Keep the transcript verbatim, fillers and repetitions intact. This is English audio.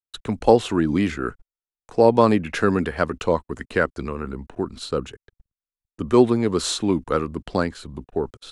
compulsory leisure, Clawbonny determined to have a talk with the captain on an important subject, the building of a sloop out of the planks of the Porpoise.